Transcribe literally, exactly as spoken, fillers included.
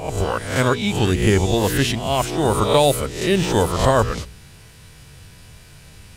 and are equally capable of fishing offshore for dolphin, inshore for tarpon.